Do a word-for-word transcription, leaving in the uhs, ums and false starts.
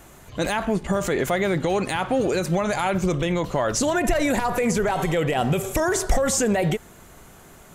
An apple is perfect. If I get a golden apple, that's one of the items for the bingo cards. So let me tell you how things are about to go down. The first person that gets